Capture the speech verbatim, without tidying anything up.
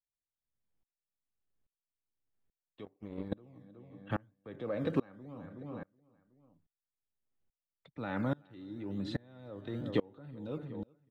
Chục nè, đúng rồi, đúng rồi. Học về cơ bản cách làm đúng không? Đúng không? Cách làm á thì ví dụ mình sẽ đầu tiên chuột á thì mình ướp thì mình